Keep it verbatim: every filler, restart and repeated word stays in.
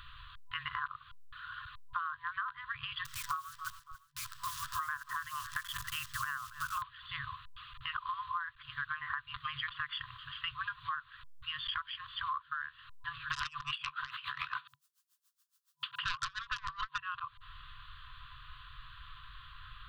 and F. Uh, now, not every agency follows the forward formatting sections A through M, but most do. And all R F Ps are going to have these major sections: the statement of work, the instructions to offers, and the evaluation criteria. So remember, we're moving out of